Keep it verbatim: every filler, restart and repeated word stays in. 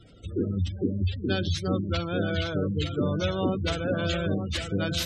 نشناسم به جان مادرم